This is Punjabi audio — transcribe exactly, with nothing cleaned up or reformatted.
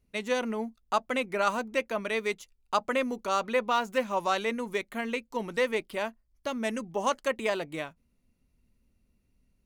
ਮੈਨੇਜਰ ਨੂੰ ਆਪਣੇ ਗ੍ਰਾਹਕ ਦੇ ਕਮਰੇ ਵਿੱਚ ਆਪਣੇ ਮੁਕਾਬਲੇਬਾਜ਼ ਦੇ ਹਵਾਲੇ ਨੂੰ ਵੇਖਣ ਲਈ ਘੁੰਮਦੇ ਵੇਖਿਆ ਤਾਂ ਮੈਨੂੰ ਬਹੁਤ ਘਟੀਆ ਲੱਗਿਆ।